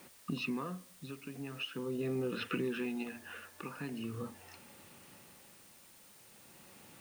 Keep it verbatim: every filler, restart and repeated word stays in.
Зима, затруднявшая военные распоряжения, проходила.